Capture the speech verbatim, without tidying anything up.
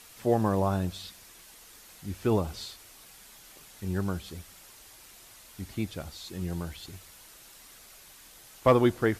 form our lives. You fill us in your mercy. You teach us in your mercy. Father, we pray for